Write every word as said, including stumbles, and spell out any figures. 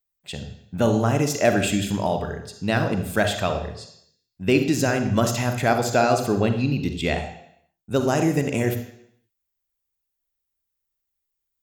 The lightest ever shoes from Allbirds, now in fresh colors. They've designed must-have travel styles for when you need to jet. The lighter than air